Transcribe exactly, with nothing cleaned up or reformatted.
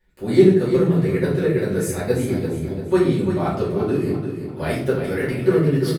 புயலுக்கு அப்புறம் அந்த இடத்துல கிடந்த சகதியையும் குப்பையையும் பார்த்தபோது வயித்தை விரட்டிக்கிட்டு வந்துடுச்சு.